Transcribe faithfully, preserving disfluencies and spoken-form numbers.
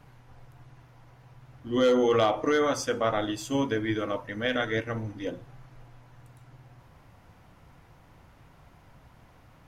Luego la prueba se paralizó debido a la Primera Guerra Mundial.